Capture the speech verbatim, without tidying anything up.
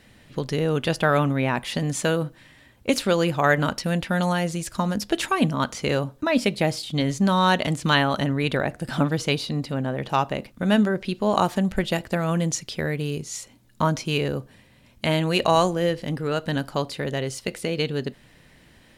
People do, just our own reactions. So it's really hard not to internalize these comments, but try not to. My suggestion is nod and smile and redirect the conversation to another topic. Remember, people often project their own insecurities onto you, and we all live and grew up in a culture that is fixated with